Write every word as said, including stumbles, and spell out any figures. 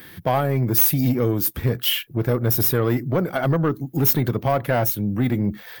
buying the C E O's pitch without necessarily one. I remember listening to the podcast and reading